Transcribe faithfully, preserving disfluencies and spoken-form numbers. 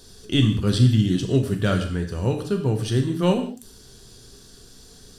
in Brazilië is ongeveer duizend meter hoogte boven zeeniveau.